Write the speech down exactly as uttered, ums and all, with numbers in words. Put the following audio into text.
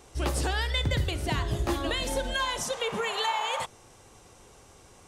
Return in the mizzat. Make some noise for me, Brie Lane.